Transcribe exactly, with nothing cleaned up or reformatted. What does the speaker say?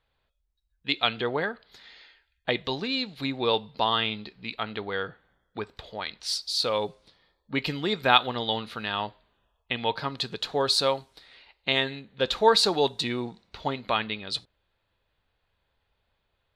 The underwear, I believe we will bind the underwear with points. So we can leave that one alone for now, and we'll come to the torso. And the torso will do point binding as well.